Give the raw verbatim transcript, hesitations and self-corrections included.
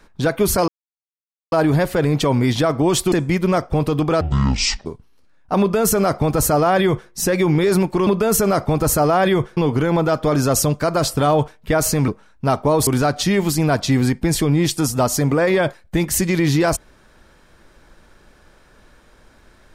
já que o salário referente ao mês de agosto é recebido na conta do Bradesco. A mudança na conta salário segue o mesmo cronograma mudança na conta salário cronograma da atualização cadastral que a Assembleia, na qual os ativos, inativos e pensionistas da Assembleia têm que se dirigir a